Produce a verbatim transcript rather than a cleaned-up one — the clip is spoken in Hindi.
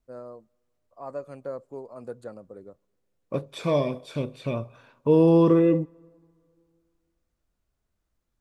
अ, आधा घंटा आपको अंदर जाना पड़ेगा। अच्छा अच्छा अच्छा। और